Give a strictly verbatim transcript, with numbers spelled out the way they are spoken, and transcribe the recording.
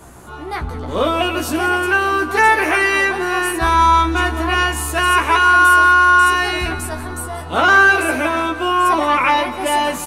ورسل ترحيبنا مثل السحاب ارحبوا عد